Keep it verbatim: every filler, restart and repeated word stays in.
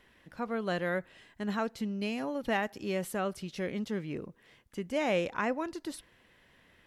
cover letter, and how to nail that E S L teacher interview. Today, I wanted to